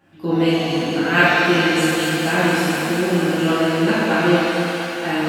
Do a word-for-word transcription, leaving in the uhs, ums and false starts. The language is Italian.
come Marte, le stelle centrali, Saturno, Giove e Mercurio, eh,